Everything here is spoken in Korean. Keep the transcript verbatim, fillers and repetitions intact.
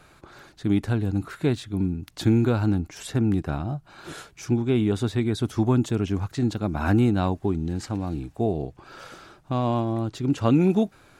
지금 이탈리아는 크게 지금 증가하는 추세입니다. 중국에 이어서 세계에서 두 번째로 지금 확진자가 많이 나오고 있는 상황이고 어, 지금 전국